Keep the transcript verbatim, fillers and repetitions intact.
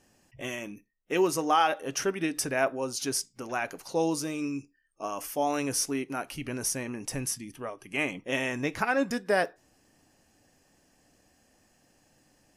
And it was a lot attributed to that was just the lack of closing, uh, falling asleep, not keeping the same intensity throughout the game. And they kind of did that.